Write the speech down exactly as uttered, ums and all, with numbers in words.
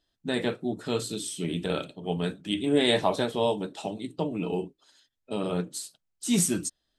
那个顾客是谁的。我们比因为好像说我们同一栋楼，呃，即使